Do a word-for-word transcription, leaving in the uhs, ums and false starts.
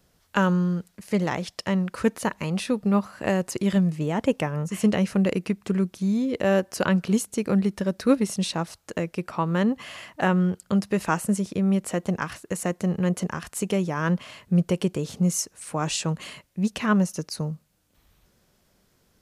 Ähm, vielleicht ein kurzer Einschub noch äh, zu Ihrem Werdegang. Sie sind eigentlich von der Ägyptologie äh, zur Anglistik und Literaturwissenschaft äh, gekommen ähm, und befassen sich eben jetzt seit den, ach- seit den neunzehnhundertachtziger Jahren mit der Gedächtnisforschung. Wie kam es dazu?